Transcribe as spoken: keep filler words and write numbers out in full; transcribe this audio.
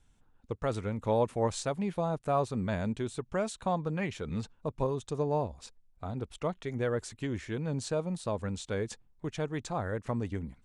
The president called for seventy-five thousand men to suppress combinations opposed to the laws and obstructing their execution in seven sovereign states which had retired from the Union.